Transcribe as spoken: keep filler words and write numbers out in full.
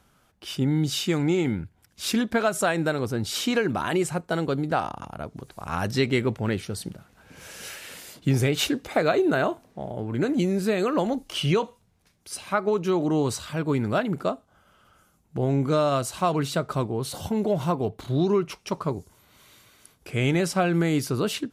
김시영님, 실패가 쌓인다는 것은 시를 많이 샀다는 겁니다. 라고 또 아재 개그 보내주셨습니다. 인생에 실패가 있나요? 어, 우리는 인생을 너무 기업 사고적으로 살고 있는 거 아닙니까? 뭔가 사업을 시작하고 성공하고 부를 축적하고 개인의 삶에 있어서 실패